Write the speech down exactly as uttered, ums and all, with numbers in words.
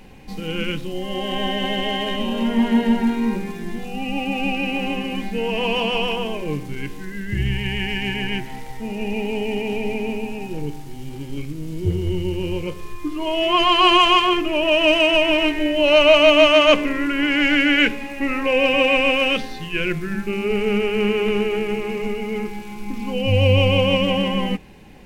bleu.